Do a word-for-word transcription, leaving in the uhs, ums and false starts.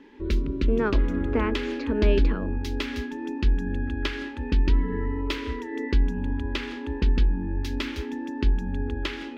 No, that's tomato.